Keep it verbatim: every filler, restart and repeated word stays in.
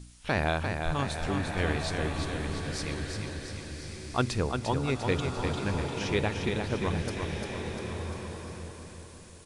Claire had passed through various stages of the series, until, until on the occasion of she had actually let her write.